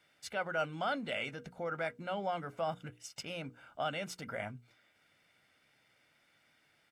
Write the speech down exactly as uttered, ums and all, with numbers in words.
discovered on Monday that the quarterback no longer followed his team on Instagram.